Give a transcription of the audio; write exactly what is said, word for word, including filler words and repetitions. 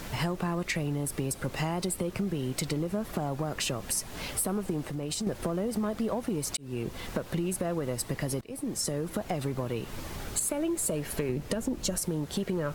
Help our trainers be as prepared as they can be to deliver fur workshops. Some of the information that follows might be obvious to you, but please bear with us because it isn't so for everybody. Selling safe food doesn't just mean keeping our